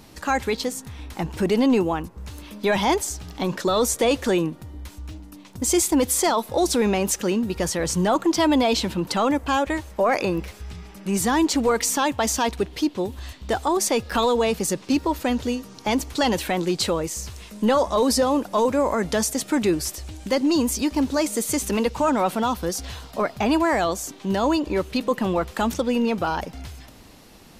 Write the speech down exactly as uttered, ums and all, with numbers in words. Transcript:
cartridges and put in a new one. Your hands and clothes stay clean. The system itself also remains clean because there is no contamination from toner powder or ink. Designed to work side by side with people, the Océ ColorWave is a people-friendly and planet-friendly choice. No ozone, odor or dust is produced. That means you can place the system in the corner of an office or anywhere else, knowing your people can work comfortably nearby.